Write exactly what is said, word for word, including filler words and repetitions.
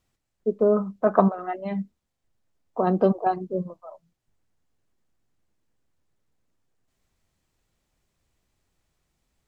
itu perkembangannya kuantum kuantum.